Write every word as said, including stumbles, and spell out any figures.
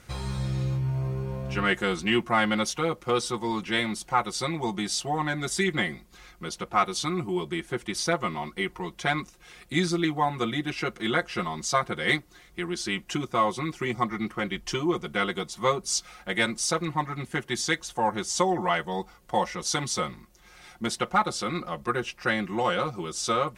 Jamaica's new Prime Minister, Percival James Patterson, will be sworn in this evening. Mister Patterson, who will be fifty-seven on April tenth, easily won the leadership election on Saturday. He received two thousand three hundred twenty-two of the delegates' votes against seven hundred fifty-six for his sole rival, Portia Simpson. Mister Patterson, a British-trained lawyer who has served